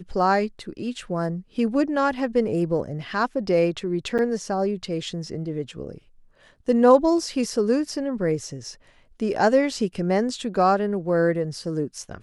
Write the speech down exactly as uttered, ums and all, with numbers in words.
reply to each one, he would not have been able in half a day to return the salutations individually. The nobles he salutes and embraces, the others he commends to God in a word and salutes them.